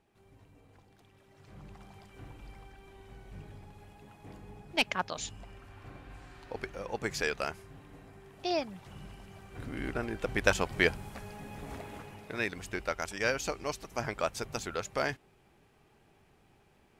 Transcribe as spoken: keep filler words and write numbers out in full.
Ne katos. Opi, opiko se jotain? En. Kyllä niitä pitäisi oppia. Ja ne ilmestyy takaisin. Ja jos sä nostat vähän katsetta ylöspäin,